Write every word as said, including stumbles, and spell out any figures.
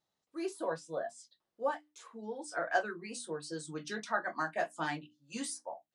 Resource list. What tools or other resources would your target market find useful?